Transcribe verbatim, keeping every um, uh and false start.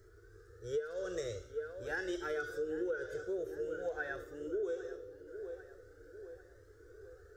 yaone, yani ayafungue, achukue ufunguo ayafungue